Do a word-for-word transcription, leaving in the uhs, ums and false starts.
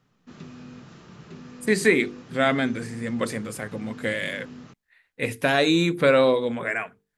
Sí, sí, realmente sí, cien por ciento. O sea, como que está ahí, pero como que no.